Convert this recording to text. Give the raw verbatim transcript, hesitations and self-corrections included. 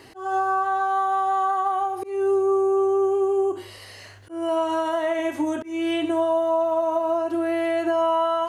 Love you. Life would be naught without